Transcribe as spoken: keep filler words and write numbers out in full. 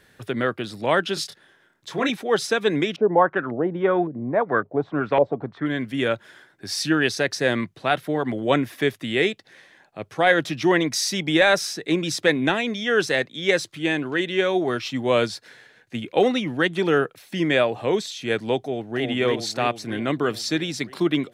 North America's largest twenty-four seven major market radio network. Listeners also could tune in via the SiriusXM platform one fifty-eight. Uh, prior to joining C B S, Amy spent nine years at E S P N Radio, where she was the only regular female host. She had local radio oh, stops in a number of cities, including